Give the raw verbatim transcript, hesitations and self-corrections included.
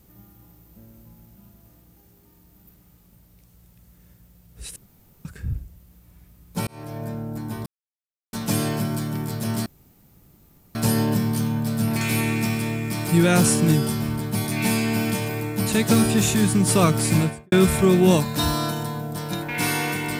You asked me, take off your shoes and socks and let's go for a walk.